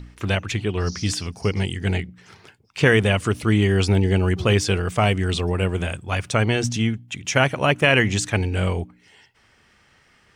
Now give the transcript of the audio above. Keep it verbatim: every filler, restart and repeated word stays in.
for that particular piece of equipment, you're going to carry that for three years and then you're going to replace it, or five years or whatever that lifetime is. Do you, do you track it like that, or you just kind of know?